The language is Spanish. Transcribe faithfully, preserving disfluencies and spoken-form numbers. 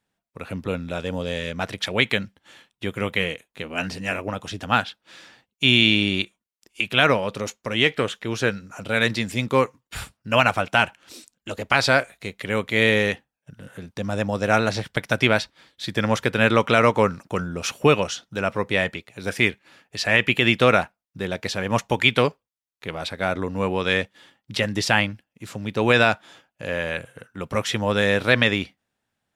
por ejemplo, en la demo de Matrix Awaken, yo creo que, que va a enseñar alguna cosita más. Y, y claro, otros proyectos que usen Unreal Engine cinco pff, no van a faltar. Lo que pasa que creo que el tema de moderar las expectativas sí tenemos que tenerlo claro con, con los juegos de la propia Epic. Es decir, esa Epic editora de la que sabemos poquito, que va a sacar lo nuevo de Gen Design y Fumito Ueda, eh, lo próximo de Remedy